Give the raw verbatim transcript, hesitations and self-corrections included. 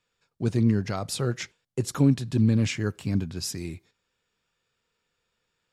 within your job search, it's going to diminish your candidacy